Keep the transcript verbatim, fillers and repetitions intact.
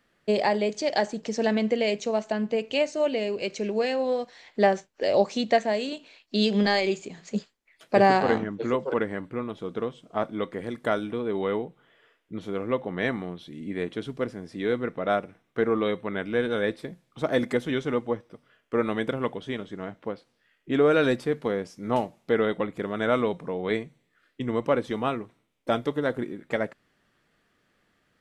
eh, a leche, así que solamente le echo bastante queso, le echo el huevo, las eh, hojitas ahí y una delicia, sí. Es que, por Para... ejemplo, por ejemplo, nosotros, ah, lo que es el caldo de huevo, nosotros lo comemos y de hecho es súper sencillo de preparar, pero lo de ponerle la leche, o sea, el queso yo se lo he puesto, pero no mientras lo cocino, sino después. Y lo de la leche, pues no, pero de cualquier manera lo probé y no me pareció malo. Tanto que la, cri- que la